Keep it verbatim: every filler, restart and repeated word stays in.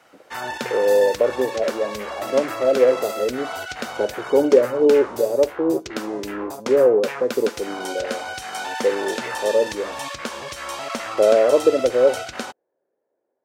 آه برضو يعني عندهم خيال واسع فاهمني، فتحسهم بيعملوا بيعرفوا يبيعوا ويحتكروا في في الحوارات دي يعني، فربنا يبارك.